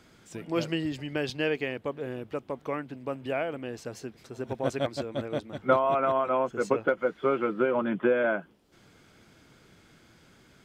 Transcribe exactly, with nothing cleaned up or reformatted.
Moi, je m'imaginais avec un, pop, un plat de popcorn et une bonne bière, là, mais ça ne s'est pas passé comme ça, malheureusement. Non, non, non, c'est pas tout à fait ça. Je veux dire, on était...